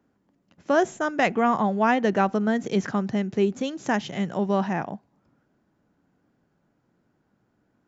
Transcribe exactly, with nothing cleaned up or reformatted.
first some background on why the government is contemplating such an overhaul